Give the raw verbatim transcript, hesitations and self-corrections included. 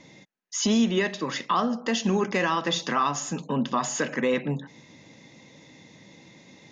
Sie wird durch alte, schnurgerade Straßen und Wassergräben